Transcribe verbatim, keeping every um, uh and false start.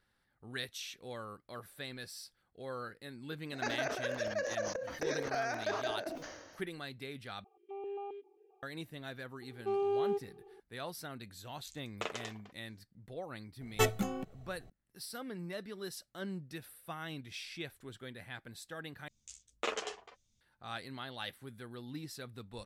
rich or or famous or in living in a mansion and, and floating around in a yacht, quitting my day job, or anything I've ever even wanted. They all sound exhausting and, and boring to me. But some nebulous, undefined shift was going to happen starting kind of uh, in my life with the release of the book.